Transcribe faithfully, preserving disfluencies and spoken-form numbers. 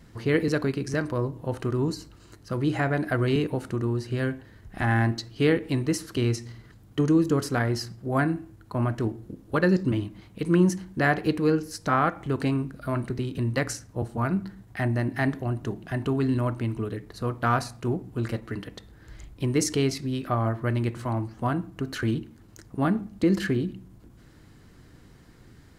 Here is a quick example of to-dos. So we have an array of to-dos here, and here in this case to-dos.slice one comma two. What does it mean? It means that it will start looking onto the index of one and then end on two, and two will not be included. So task two will get printed. In this case, we are running it from one to three, one till three,